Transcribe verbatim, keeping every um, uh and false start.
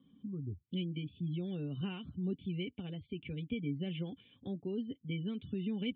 Une décision euh, rare, motivée par la sécurité des agents, en cause des intrusions répétées.